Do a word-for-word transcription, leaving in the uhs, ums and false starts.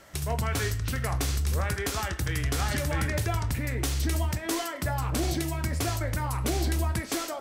Come on, the trigger, ride it like me, like me. She want the donkey, she want the rider, she want the stomach now, she want the shadow.